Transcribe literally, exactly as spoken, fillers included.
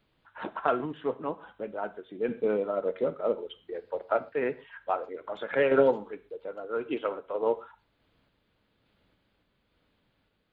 al uso, ¿no? Vendrá el presidente de la región, claro, pues un día importante, va a venir el consejero, un príncipe charlador y sobre todo